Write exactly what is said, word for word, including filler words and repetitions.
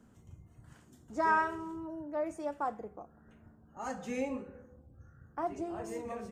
Jam Garcia Padre po. Ah, Jane. Ah, Jane. Ah, Jane.